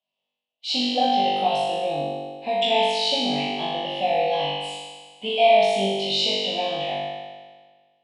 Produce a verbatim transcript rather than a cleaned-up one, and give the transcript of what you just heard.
She floated across the room, her dress shimmering under the fairy lights. The air seemed to shift around her.